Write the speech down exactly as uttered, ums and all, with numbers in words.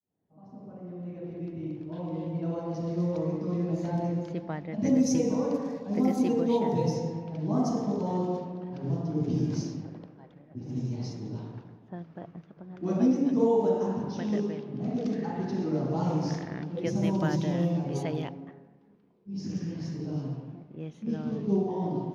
Si Father, taga Cebu. Taga Cebu siya. Sa, sa pangalan ba yun? Madabel. Ang cute ni Father. Bisaya. Yes, Lord.